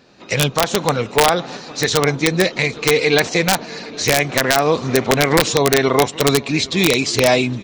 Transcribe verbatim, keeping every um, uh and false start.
en el paso, con el cual se sobreentiende que en la escena se ha encargado de ponerlo sobre el rostro de Cristo y ahí se ha